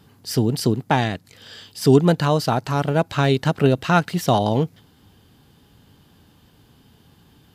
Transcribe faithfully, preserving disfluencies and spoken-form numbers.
ศูนย์ ศูนย์ แปด ศูนย์บรรเทาสาธารณภัยทัพเรือภาคที่สอง